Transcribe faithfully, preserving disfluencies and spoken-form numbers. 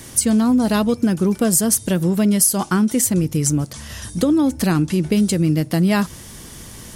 Национална работна група за справување со антисемитизмот. Доналд Трамп и Бенџамин Нетањаху